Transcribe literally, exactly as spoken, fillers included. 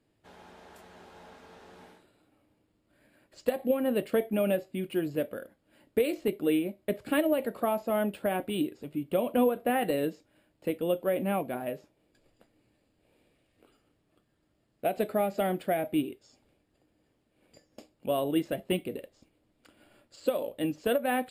Step one of the trick known as future zipper. Basically, it's kind of like a cross-arm trapeze. If you don't know what that is, take a look right now, guys. That's a cross-arm trapeze. Well, at least I think it is. So, instead of actually